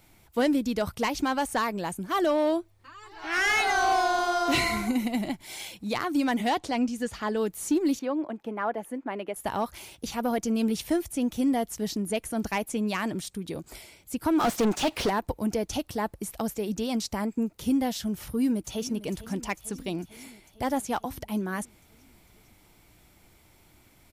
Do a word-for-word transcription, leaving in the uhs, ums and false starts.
Wollen wir die doch gleich mal was sagen lassen. Hallo! Hallo! Ja, wie man hört, klang dieses Hallo ziemlich jung und genau das sind meine Gäste auch. Ich habe heute nämlich fünfzehn Kinder zwischen sechs und dreizehn Jahren im Studio. Sie kommen aus dem Tech Club und der Tech Club ist aus der Idee entstanden, Kinder schon früh mit Technik in Kontakt zu bringen. Da das ja oft ein Maß